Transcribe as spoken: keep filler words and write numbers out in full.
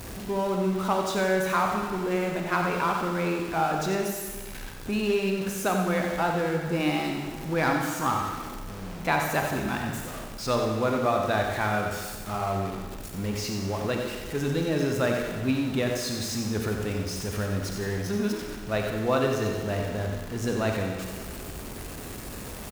people, new cultures, how people live and how they operate, uh, just being somewhere other than where I'm from. That's definitely my inspo. So what about that kind of um, makes you want, like, because the thing is, is like, we get to see different things, different experiences. Mm-hmm. Like, what is it like that, is it like a